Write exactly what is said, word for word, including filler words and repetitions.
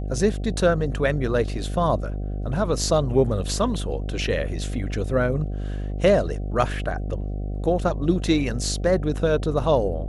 as if determined to emulate his father and have a son-woman of some sort to share his future throne, Harelip rushed at them, caught up Lootie and sped with her to the hole.